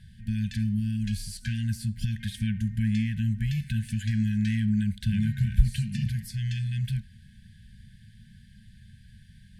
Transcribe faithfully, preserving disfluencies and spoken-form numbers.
Bald der Wow, das ist gar nicht so praktisch, weil du bei jedem Beat einfach jemand neben dem Tag. Eine kaputte Optik, zweimal am Tag.